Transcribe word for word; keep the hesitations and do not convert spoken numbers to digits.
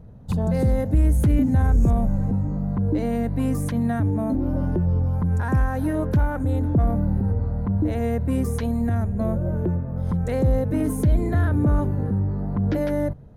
Baby cinnamon, baby cinnamon, are you coming home? Baby cinnamon, baby cinnamon, baby.